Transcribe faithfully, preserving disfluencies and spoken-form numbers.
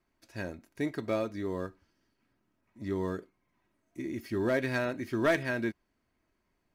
hand. Think about your your if you're right hand if you're right-handed